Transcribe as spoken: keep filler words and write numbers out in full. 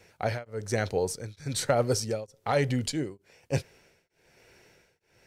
I have examples. And then Travis yells, I do too. And